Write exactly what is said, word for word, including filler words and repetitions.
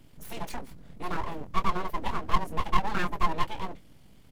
see the truth, you know, and at that moment for them, that was, I realized that they were naked, and